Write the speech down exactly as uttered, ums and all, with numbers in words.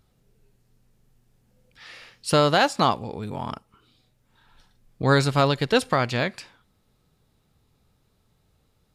So that's not what we want. Whereas if I look at this project,